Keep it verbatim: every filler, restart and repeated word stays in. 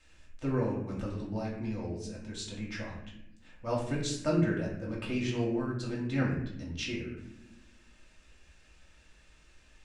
The road with the little black mules at their steady trot, while Fritz thundered at them occasional words of endearment and cheer.